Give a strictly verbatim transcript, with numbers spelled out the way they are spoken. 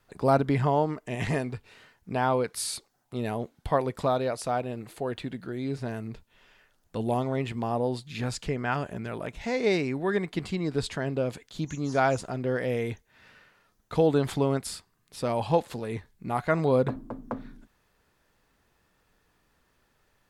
glad to be home. And now it's, you know, partly cloudy outside and forty-two degrees, and the long range models just came out and they're like, hey, we're going to continue this trend of keeping you guys under a cold influence. So hopefully, knock on wood,